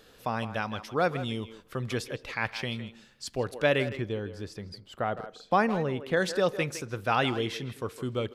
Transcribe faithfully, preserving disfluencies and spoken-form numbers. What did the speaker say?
find that much revenue from just attaching sports betting to their existing subscribers. Finally, Kerrisdale thinks that the valuation for Fubo